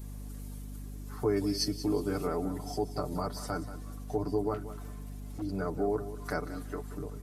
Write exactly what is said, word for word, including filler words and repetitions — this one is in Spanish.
Fue discípulo de Raúl J. Marsal Córdoba y Nabor Carrillo Flores.